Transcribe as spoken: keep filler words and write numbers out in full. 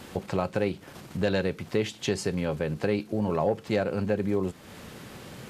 opt la trei. D L R Pitești C S M Mioveni trei unu la opt, iar în derbiul